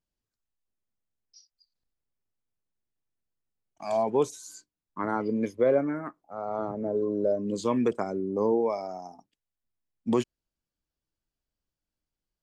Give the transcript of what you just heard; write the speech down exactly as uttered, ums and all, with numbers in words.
اه بص، انا بالنسبه لي انا آه، انا النظام بتاع اللي هو